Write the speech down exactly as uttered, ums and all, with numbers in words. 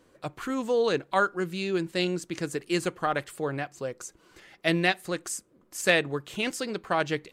approval and art review and things because it is a product for Netflix. And Netflix said, we're canceling the project